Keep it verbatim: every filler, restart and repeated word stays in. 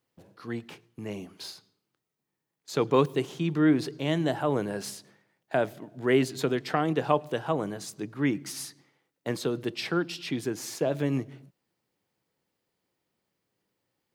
Greek names. So both the Hebrews and the Hellenists have raised, so they're trying to help the Hellenists, the Greeks. And so the church chooses seven